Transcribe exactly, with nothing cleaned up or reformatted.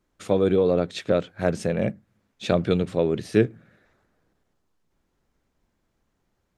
favori olarak çıkar her sene. Şampiyonluk favorisi.